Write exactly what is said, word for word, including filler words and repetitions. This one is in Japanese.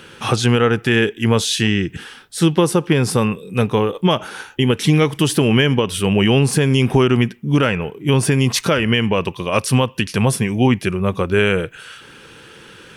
始められていますし、スーパーサピエンスさんなんかは、まあ、今金額としてもメンバーとしてももうよんせんにん超えるぐらいの、よんせんにん近いメンバーとかが集まってきてまさに動いてる中で、